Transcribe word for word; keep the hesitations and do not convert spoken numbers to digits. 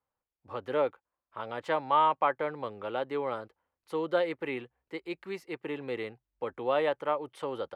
भद्रक हांगाच्या माँ पाटण मंगला देवळांत चवदा एप्रील ते एकवीस एप्रील मेरेन पटुआ यात्रा उत्सव जाता.